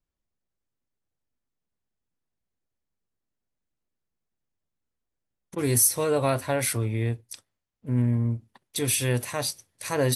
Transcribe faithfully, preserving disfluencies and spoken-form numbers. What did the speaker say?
布里斯托的话，它是属于，嗯，就是它是它的